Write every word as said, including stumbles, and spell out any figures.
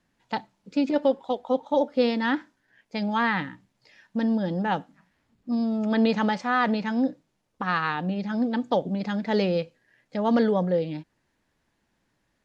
แต่ที่เที่ยวเขาเขาเขาเขาโอเคนะแจงว่ามันเหมือนแบบอืมมันมีธรรมชาติมีทั้งป่ามีทั้งน้ำตกมีทั้งทะเลแจงว่ามันรวมเลยไง